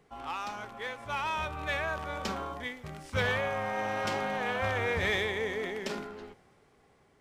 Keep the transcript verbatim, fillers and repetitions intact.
I guess I'll never be saved.